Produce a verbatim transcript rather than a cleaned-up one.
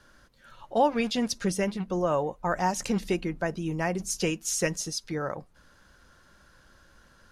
All regions presented below are as configured by the United States Census Bureau.